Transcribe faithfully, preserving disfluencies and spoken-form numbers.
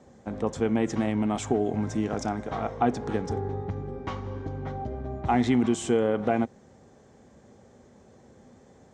Dat we mee te nemen naar school om het hier uiteindelijk uit te printen. Aangezien we dus uh, bijna